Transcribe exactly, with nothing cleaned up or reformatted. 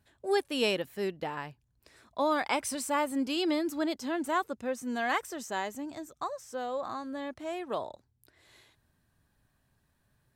with the aid of food dye. Or exorcising demons when it turns out the person they're exorcising is also on their payroll.